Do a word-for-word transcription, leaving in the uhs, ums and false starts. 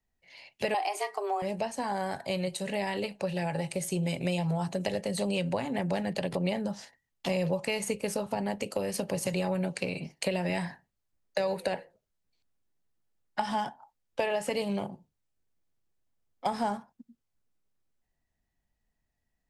Pero esa como es basada en hechos reales, pues la verdad es que sí me, me llamó bastante la atención y es buena, es buena, te recomiendo. Eh, vos que decís que sos fanático de eso, pues sería bueno que, que la veas. Te va a gustar. Ajá, pero la serie no. Ajá.